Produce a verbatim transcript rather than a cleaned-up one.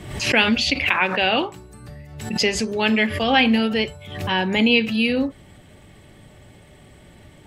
from Chicago, which is wonderful. I know that uh, many of you